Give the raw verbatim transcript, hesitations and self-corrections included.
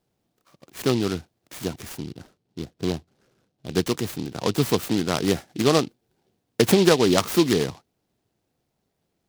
출연료를 주지 않겠습니다. 예, 그냥 내쫓겠습니다. 어쩔 수 없습니다. 예, 이거는 애청자와의 약속이에요.